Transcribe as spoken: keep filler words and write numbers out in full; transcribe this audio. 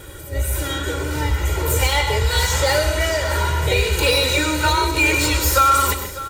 Tapping my shoulder, thinking you gon' get you some.